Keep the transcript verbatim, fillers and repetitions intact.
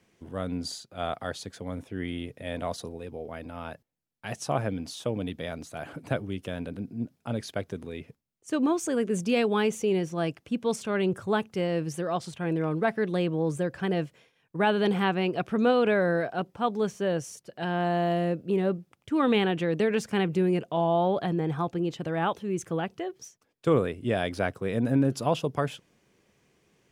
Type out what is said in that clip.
runs uh, R six oh one three and also the label Why Not. I saw him in so many bands that, that weekend and unexpectedly. So mostly like this D I Y scene is like people starting collectives. They're also starting their own record labels. They're kind of, rather than having a promoter, a publicist, uh, you know, tour manager, they're just kind of doing it all and then helping each other out through these collectives? Totally. Yeah, exactly. And and it's also partially